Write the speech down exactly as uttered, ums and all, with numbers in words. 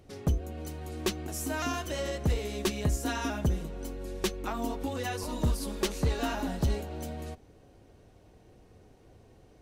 Asabe baby asabe ahope uyazuza umuhlekaje